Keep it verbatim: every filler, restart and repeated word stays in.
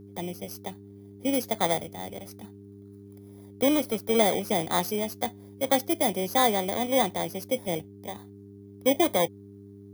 tämmöisestä hyvistä kaveritaidoista. Tunnustus tulee usein asiasta, joka stipendin saajalle on luontaisesti helppoa. Lukutaito